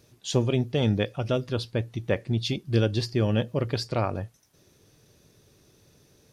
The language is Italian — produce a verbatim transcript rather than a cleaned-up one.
Sovrintende ad altri aspetti tecnici della gestione orchestrale.